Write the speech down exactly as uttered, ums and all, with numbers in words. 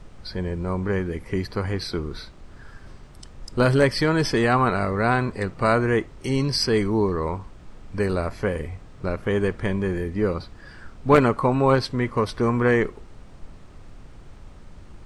En el nombre de Cristo Jesús. Las lecciones se llaman Abraham, el padre inseguro de la fe. La fe depende de Dios. Bueno, como es mi costumbre,